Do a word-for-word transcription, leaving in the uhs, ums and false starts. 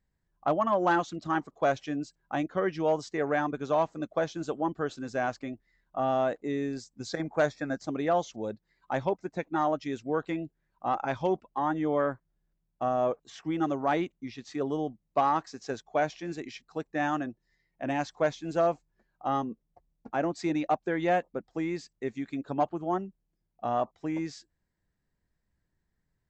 I want to allow some time for questions. I encourage you all to stay around because often the questions that one person is asking uh, is the same question that somebody else would. I hope the technology is working. Uh, I hope on your uh, screen on the right you should see a little box that says questions that you should click down and, and ask questions of. Um, I don't see any up there yet, but please, if you can come up with one, uh, please